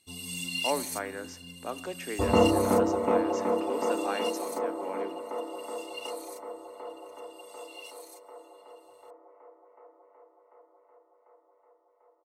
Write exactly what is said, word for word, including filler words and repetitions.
All refiners, bunker traders, and other suppliers have closed the lines on their volume.